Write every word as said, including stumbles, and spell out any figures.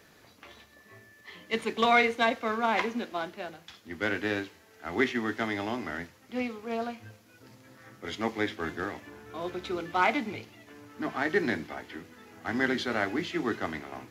It's a glorious night for a ride, isn't it, Montana? You bet it is. I wish you were coming along, Mary. Do you really? But it's no place for a girl. Oh, but you invited me. No, I didn't invite you. I merely said I wish you were coming along.